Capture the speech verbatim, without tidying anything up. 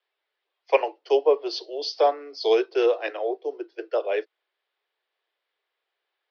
Von Oktober bis Ostern sollte ein Auto mit Winterreifen